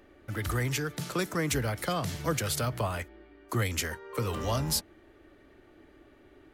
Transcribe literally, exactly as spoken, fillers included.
Grainger, click Grainger dot com, or just stop by. Grainger, for the ones